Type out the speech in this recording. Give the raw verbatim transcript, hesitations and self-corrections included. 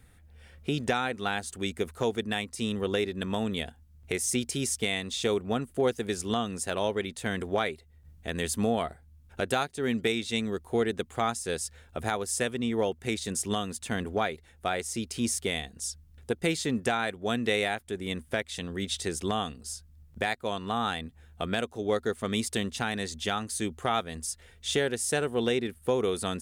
He died last week of COVID nineteen-related pneumonia. His C T scan showed one-fourth of his lungs had already turned white, and there's more. A doctor in Beijing recorded the process of how a seventy-year-old patient's lungs turned white via C T scans. The patient died one day after the infection reached his lungs. Back online, a medical worker from eastern China's Jiangsu province shared a set of related photos on